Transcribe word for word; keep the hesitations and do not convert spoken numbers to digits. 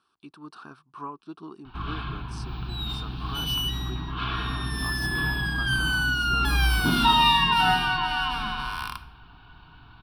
It would have brought little improvement simply to suppress the frequent as long as that physiological